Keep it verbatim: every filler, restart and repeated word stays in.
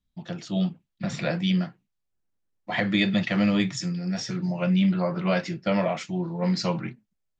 ام كلثوم، الناس القديمه. بحب جدا كمان ويجز، من الناس المغنيين بتوع دلوقتي، وتامر عاشور ورامي صبري.